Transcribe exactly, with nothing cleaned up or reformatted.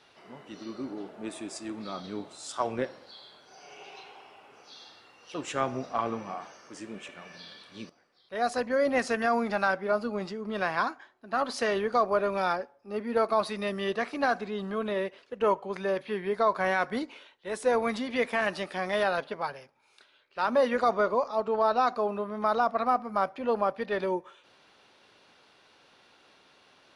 နော်ပြည်သူလူထုကိုမေ့ဆွေစည်းရုံးတာမျိုးဆောင်တဲ့လှုပ်ရှားမှုအားလုံးဟာဖွဲ့စည်းမှုအခြေခံမှုညီပါတယ်တရားစိုက်ပျိုးရေးနဲ့ဆယ်မြောင်းဝန်ကြီးဌာနပြည်ထောင်စုဝန်ကြီးဦးမြင့်လှိုင်ဟာ၂၀၁၀ရွေးကောက်ပွဲတုန်းကနေပြည်တော်ကောင်စီနယ်မြေဒက္ခိဏသီရိမြို့နယ်လွှတ်တော်ကိုယ်စားလှယ်ဖြစ်ရွေးကောက်ခံရပြီးလက်ဆယ်ဝန်ကြီးဖြစ်ခန့်အပ်ခြင်းခံခဲ့ရတာဖြစ်ပါတယ်လာမယ့်ရွေးကောက်ပွဲကိုအော်တိုဘာလကုန်နိုဝင်ဘာလပထမပတ်မှာပြုလုပ်မှာဖြစ်တယ်လို့